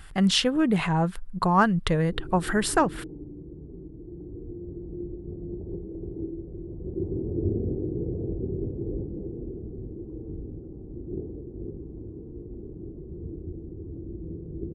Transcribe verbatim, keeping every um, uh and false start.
and she would have gone to it of herself.